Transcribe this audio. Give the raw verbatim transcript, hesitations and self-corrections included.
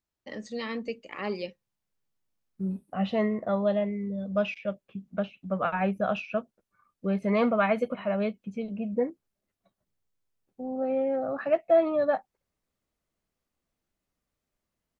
الأنسولين عندك عالية. مم. عشان اولا بشرب كت- بش... ببقى عايزه اشرب، وثانيا ببقى عايزه اكل حلويات كتير جدا و... وحاجات تانية بقى.